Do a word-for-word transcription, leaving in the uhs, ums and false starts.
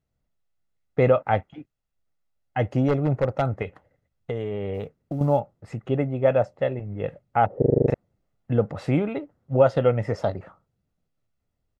Pero aquí, aquí hay algo importante. Eh, uno, si quiere llegar a Challenger, hace lo posible o hace lo necesario.